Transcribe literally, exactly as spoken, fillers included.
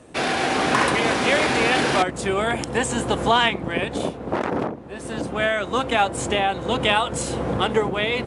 We are nearing the end of our tour. This is the flying bridge. This is where Lookout Stand Lookout underway.